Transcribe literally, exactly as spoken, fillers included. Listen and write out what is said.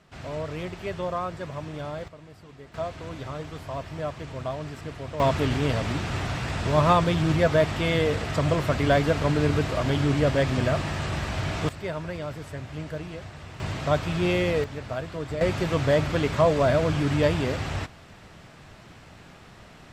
और रेड के दौरान जब हम यहाँ आए परमेश्वर देखा तो यहाँ जो साथ में आपके गोडाउन जिसके फ़ोटो आपने लिए हैं अभी, वहाँ हमें यूरिया बैग के चंबल फर्टिलाइज़र कंपनी में हमें यूरिया बैग मिला। उसके हमने यहाँ से सैम्पलिंग करी है ताकि ये निर्धारित हो जाए कि जो बैग पे लिखा हुआ है वो यूरिया ही है।